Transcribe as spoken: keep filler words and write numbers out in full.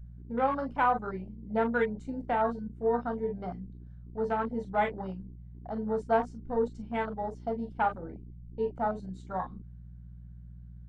Roman cavalry, numbering two thousand four hundred men, was on his right wing, and was thus opposed to Hannibal's heavy cavalry, eight thousand strong.